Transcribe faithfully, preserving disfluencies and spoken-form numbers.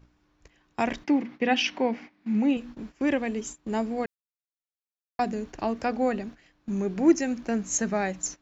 Артур Пирожков. Мы вырвались на волю, падают алкоголем. Мы будем танцевать.